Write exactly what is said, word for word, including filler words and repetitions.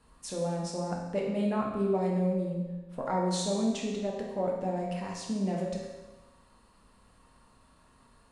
Sir Launcelot, that may not be by no mean, for I was so entreated at the court that I cast me never to